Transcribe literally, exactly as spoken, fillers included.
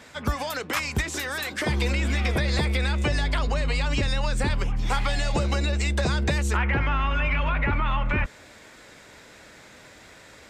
I groove on the beat, this shit really cracking. These niggas they lacking. I feel like I'm Webby. I'm yelling what's happening. Hopping that whip in the ether, I'm dancing. I got my own lingo, I got my own fashion.